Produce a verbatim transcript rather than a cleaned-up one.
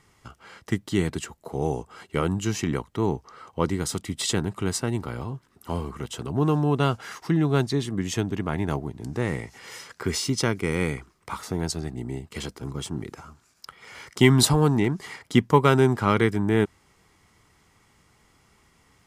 듣기에도 좋고 연주 실력도 어디 가서 뒤치지 않는 클래스 아닌가요? 어, 그렇죠. 너무너무나 훌륭한 재즈 뮤지션들이 많이 나오고 있는데 그 시작에 박성현 선생님이 계셨던 것입니다. 김성원님, 깊어가는 가을에 듣는